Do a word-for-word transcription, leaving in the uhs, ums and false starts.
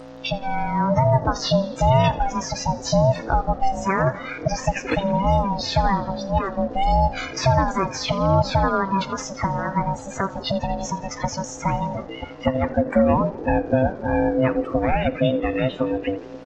On donne l'opportunité aux associatifs, aux Roubaisiens de s'exprimer sur leur vie à Roubaix, sur leurs actions, sur leur engagement citoyen. Voilà, c'est ça en fait une télévision d'expression citoyenne. Ça veut dire que tout le monde peut venir vous trouver et puis une neige sur le public.